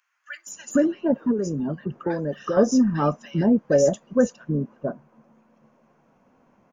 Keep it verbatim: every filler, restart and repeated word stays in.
Princess Helena was born at Grosvenor House, Mayfair, Westminster.